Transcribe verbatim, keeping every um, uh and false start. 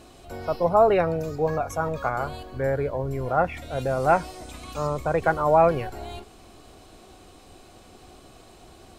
Satu hal yang gue nggak sangka dari All New Rush adalah uh, tarikan awalnya.